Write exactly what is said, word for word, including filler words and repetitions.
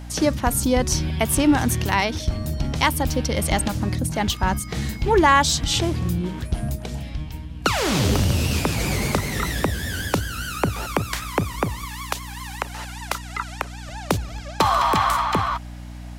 Was hier passiert, erzählen wir uns gleich. Erster Titel ist erstmal von Christian Schwarz, Moulage Chérie.